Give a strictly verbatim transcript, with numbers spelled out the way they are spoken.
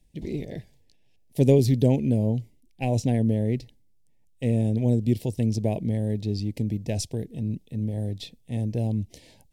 to be here. For those who don't know, Alice and I are married. And one of the beautiful things about marriage is you can be desperate in, in marriage. And um,